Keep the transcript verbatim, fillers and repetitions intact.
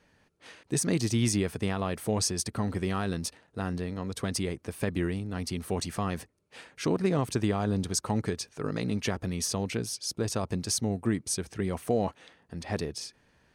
This made it easier for the Allied forces to conquer the island, landing on the twenty-eighth of February nineteen forty-five. Shortly after the island was conquered, the remaining Japanese soldiers split up into small groups of three or four and headed